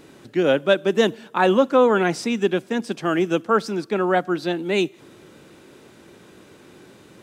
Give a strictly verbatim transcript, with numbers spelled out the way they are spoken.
good. But, but then I look over and I see the defense attorney, the person that's going to represent me.